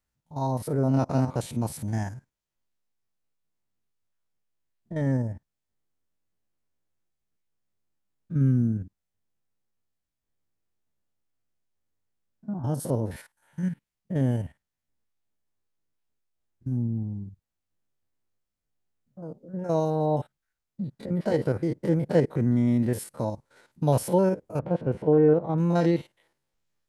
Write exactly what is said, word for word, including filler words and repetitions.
ああ、それはなかなかしますね。ええ、うん。あ、そう。ええ、うん。いやー、行ってみたいと、行ってみたい国ですか。まあ、そういう、あ確かにそういう、あんまり